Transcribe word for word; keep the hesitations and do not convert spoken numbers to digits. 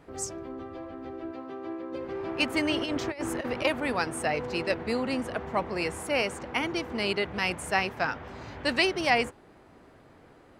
It's in the interest of everyone's safety that buildings are properly assessed and, if needed, made safer. The V B A's